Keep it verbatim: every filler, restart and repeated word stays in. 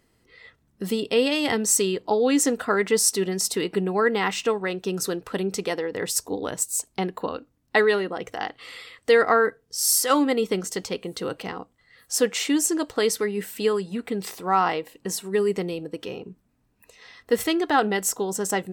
The A A M C always encourages students to ignore national rankings when putting together their school lists, end quote. I really like that. There are so many things to take into account, so choosing a place where you feel you can thrive is really the name of the game. The thing about med schools, as I've